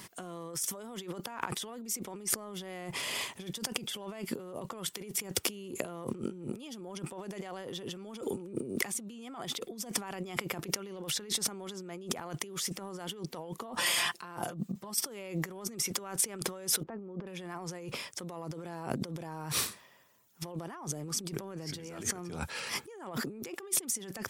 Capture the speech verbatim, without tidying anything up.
uh, z tvojho života a človek by si pomyslel, že, že čo taký človek uh, okolo štyridsiatky uh, nie, že môže povedať, ale že, že môže, um, asi by nemal ešte uzatvárať nejaké kapitoly, lebo všeličo sa môže zmeniť, ale ty už si toho zažil toľko a postoje k rôznym situáciám tvoje sú tak múdre, že naozaj to bola dobrá, dobrá voľba. Naozaj, musím ti povedať, že ja som... Nezaloch, myslím si, že tak